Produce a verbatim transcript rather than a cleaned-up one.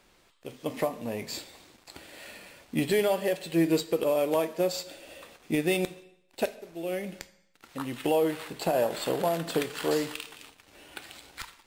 the, the front legs. You do not have to do this, but I like this. You then take the balloon and you blow the tail. So one, two, three.